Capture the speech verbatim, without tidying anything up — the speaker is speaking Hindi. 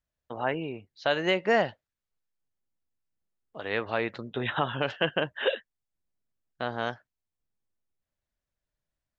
भाई शादी देख गए? अरे भाई तुम तो यार हाँ हाँ।